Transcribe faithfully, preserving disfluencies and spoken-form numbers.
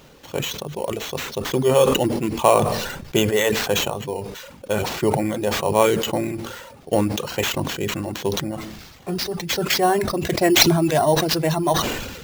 Recht, also alles, was dazugehört, und ein paar B W L-Fächer, also äh, Führung in der Verwaltung und Rechnungswesen und so Dinge. Und so die sozialen Kompetenzen haben wir auch. Also wir haben auch